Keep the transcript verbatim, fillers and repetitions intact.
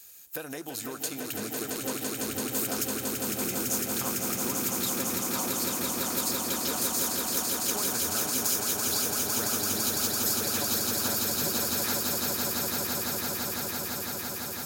that enables your team to move faster. You can even save time by going from spending hours at just join the ninety-six percent rather than